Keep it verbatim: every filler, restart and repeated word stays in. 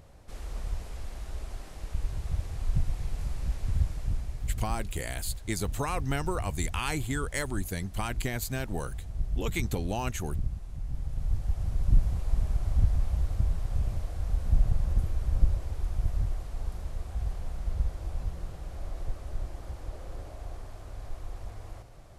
Podcast is a proud member of the I Hear Everything Podcast Network. Looking to launch or